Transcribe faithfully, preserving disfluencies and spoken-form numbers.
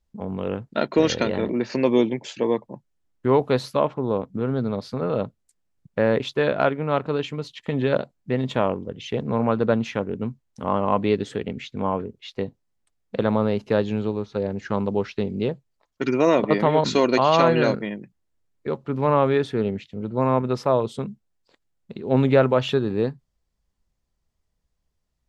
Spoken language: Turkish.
onları. Ha, konuş Ee, kanka. yani Lafını da böldüm, kusura bakma. yok, estağfurullah, bölmedin aslında da. Ee, işte Ergün arkadaşımız çıkınca beni çağırdılar işe. Normalde ben iş arıyordum. Aa, abiye de söylemiştim, abi işte elemana ihtiyacınız olursa yani şu anda boştayım diye. Rıdvan Aa, abiye mi yoksa tamam, oradaki Kamil aynen. abiye mi? Yok, Rıdvan abiye söylemiştim. Rıdvan abi de sağ olsun, "E, onu gel başla" dedi.